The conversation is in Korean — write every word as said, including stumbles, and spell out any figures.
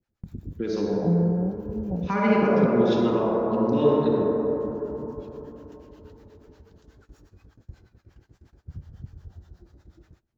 그래서 오. 파리 같은 곳이나 런던